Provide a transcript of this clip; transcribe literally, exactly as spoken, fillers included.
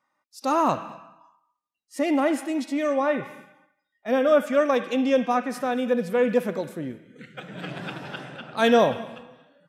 Stop. Say nice things to your wife. And I know if you're like Indian Pakistani, then it's very difficult for you. I know.